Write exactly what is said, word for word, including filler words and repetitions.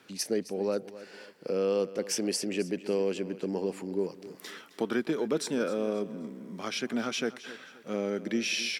přísnej pohled, tak si myslím, že by to, že by to mohlo fungovat. Podryty obecně, hašek, nehašek, když